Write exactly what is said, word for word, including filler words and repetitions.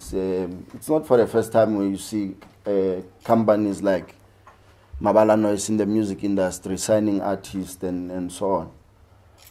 It's, um, it's not for the first time when you see uh, companies like Mabala Noise in the music industry signing artists and, and so on.